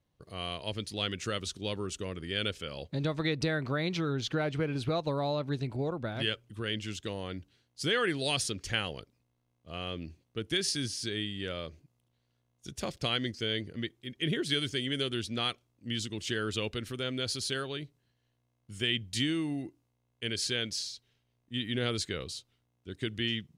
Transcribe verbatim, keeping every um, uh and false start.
Uh, offensive lineman Travis Glover has gone to the N F L. And don't forget Darren Granger has graduated as well. They're all everything quarterback. Yep, Granger's gone. So they already lost some talent. Um, but this is a uh, it's a tough timing thing. I mean, and, and here's the other thing. Even though there's not musical chairs open for them necessarily, they do, in a sense, you, you know how this goes. There could be